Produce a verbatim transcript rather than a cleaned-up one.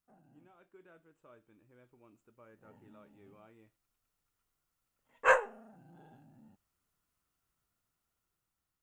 You're not a good advertisement, whoever wants to buy a doggy like you, are you?